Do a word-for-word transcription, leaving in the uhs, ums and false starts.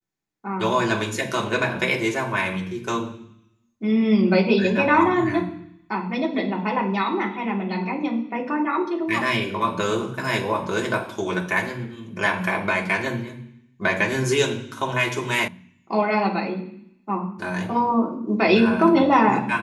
Đúng Ờ. rồi, là mình sẽ cầm cái bản vẽ đấy ra ngoài mình thi công. Ừ, vậy thì Đấy những cái là đó nó nó nhất làm. à, nó nhất định là phải làm nhóm à hay là mình làm cá nhân phải có nhóm chứ đúng Cái không? này của bọn tớ, cái này của bọn tớ thì đặc thù là cá nhân, làm cả bài cá nhân nhé, bài cá nhân riêng, không ai chung ai. Ồ ra là vậy. Ồ. Đấy Ồ, vậy có là nghĩa nó là hơi căng.